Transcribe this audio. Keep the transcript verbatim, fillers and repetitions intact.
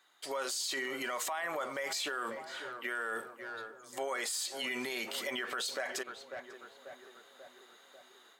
was to, you know, find what makes your your voice unique and your perspective.